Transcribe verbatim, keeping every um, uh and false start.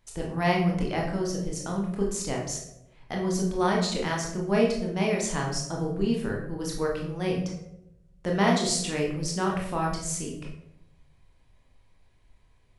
that rang with the echoes of his own footsteps, and was obliged to ask the way to the mayor's house of a weaver who was working late. The magistrate was not far to seek.